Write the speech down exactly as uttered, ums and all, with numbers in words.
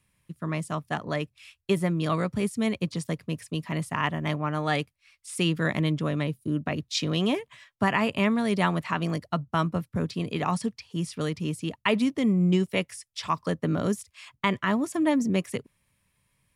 for myself that like is a meal replacement. It just like makes me kind of sad and I want to like savor and enjoy my food by chewing it. But I am really down with having like a bump of protein. It also tastes really tasty. I do the Nufix chocolate the most, and I will sometimes mix it